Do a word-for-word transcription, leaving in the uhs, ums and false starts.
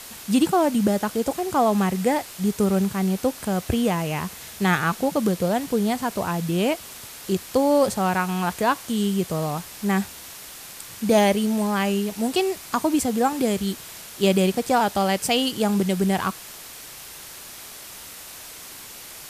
Jadi kalau di Batak itu kan kalau marga diturunkan itu ke pria ya. Nah aku kebetulan punya satu adik itu seorang laki-laki gitu loh. Nah dari mulai mungkin aku bisa bilang dari ya dari kecil atau let's say yang benar-benar aku